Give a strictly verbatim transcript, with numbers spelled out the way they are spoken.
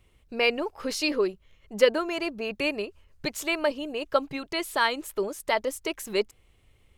ਮੈਨੂੰ ਖੁਸ਼ੀ ਹੋਈ ਜਦੋਂ ਮੇਰੇ ਬੇਟੇ ਨੇ ਪਿਛਲੇ ਮਹੀਨੇ ਕੰਪਿਊਟਰ ਸਾਇੰਸ ਤੋਂ ਸਟੈਟਿਸਟਿਕਸ ਵਿੱਚ